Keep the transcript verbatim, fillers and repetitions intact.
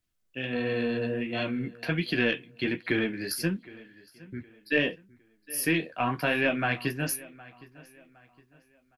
Ee, Yani tabii ki de gelip görebilirsin. Müzesi Antalya merkezine